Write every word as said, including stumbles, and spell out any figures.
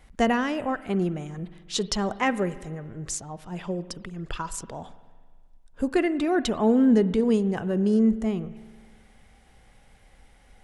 That I or any man should tell everything of himself I hold to be impossible. Who could endure to own the doing of a mean thing?